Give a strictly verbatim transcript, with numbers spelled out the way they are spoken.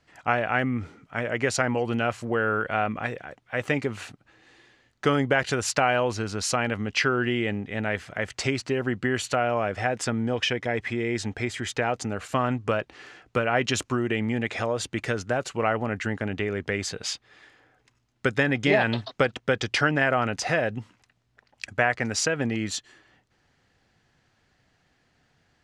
I, I'm, I, I guess I'm old enough where um, I, I think of going back to the styles as a sign of maturity, and, and I've I've tasted every beer style. I've had some milkshake I P As and pastry stouts, and they're fun, but but I just brewed a Munich Helles because that's what I want to drink on a daily basis. But then again, yeah. but but to turn that on its head, back in the seventies,